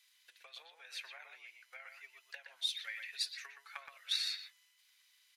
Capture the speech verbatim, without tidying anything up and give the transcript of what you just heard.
It was always rallying where he would demonstrate his true colors.